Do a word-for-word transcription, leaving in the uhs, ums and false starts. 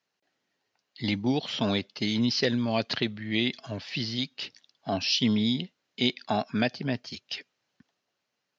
Les bourses ont été initialement attribuées en physique, en chimie et en mathématiques.